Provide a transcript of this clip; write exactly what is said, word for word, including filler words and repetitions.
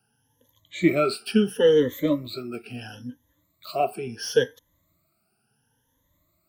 She has two further films in the can, Coffee Six